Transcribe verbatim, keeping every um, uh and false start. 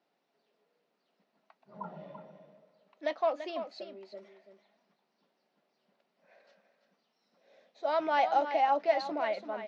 And I can't and see I can't him for some reason. reason. So I'm like, okay, okay I'll get some height advantage.